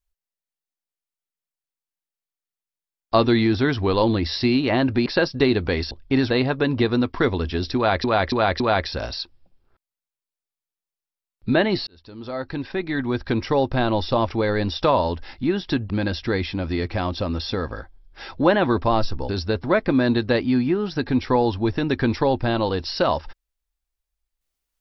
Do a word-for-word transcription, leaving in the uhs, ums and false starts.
Other users will only see and be accessed database. It is they have been given the privileges to access. Many systems are configured with control panel software installed used to administration of the accounts on the server. Whenever possible, it is that recommended that you use the controls within the control panel itself